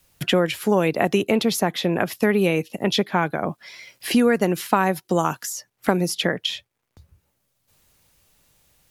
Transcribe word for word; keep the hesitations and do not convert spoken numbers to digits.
George Floyd at the intersection of thirty-eighth and Chicago, fewer than five blocks from his church.